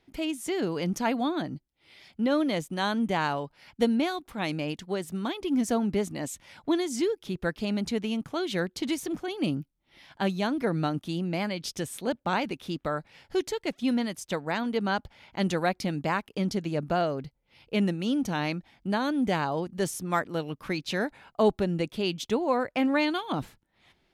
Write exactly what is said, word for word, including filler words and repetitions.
Peizu in Taiwan. Known as Nandao, the male primate was minding his own business when a zookeeper came into the enclosure to do some cleaning. A younger monkey managed to slip by the keeper, who took a few minutes to round him up and direct him back into the abode. In the meantime, Nandao, the smart little creature, opened the cage door and ran off.